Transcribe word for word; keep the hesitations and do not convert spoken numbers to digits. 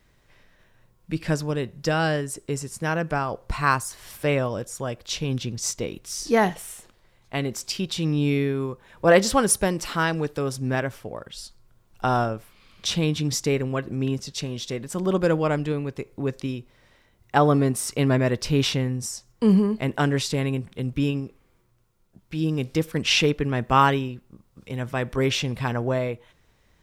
Because what it does is it's not about pass fail. It's like changing states. Yes. And it's teaching you what I just want to spend time with those metaphors of changing state and what it means to change state. It's a little bit of what I'm doing with the, with the elements in my meditations mm-hmm. and understanding and, and being, being a different shape in my body in a vibration kind of way.